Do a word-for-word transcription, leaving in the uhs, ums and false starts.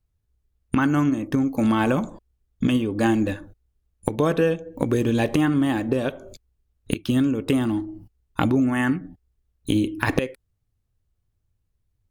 ma nonge tung kumalo me Uganda. Obote obedo latin me adek i kin lutino abungwen i Atek.